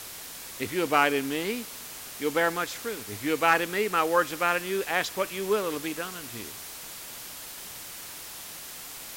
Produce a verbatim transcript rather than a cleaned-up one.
If you abide in me, you'll bear much fruit. If you abide in me, my words abide in you, ask what you will, it'll be done unto you.